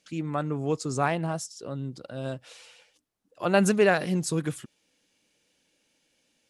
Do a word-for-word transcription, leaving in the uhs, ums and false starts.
geschrieben, wann du wo zu sein hast. Und, äh, und dann sind wir dahin zurückgeflogen.